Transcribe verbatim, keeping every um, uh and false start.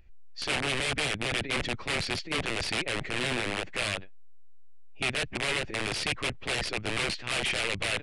so we may be admitted into closest intimacy and communion with God. He that dwelleth in the secret place of the Most High shall abide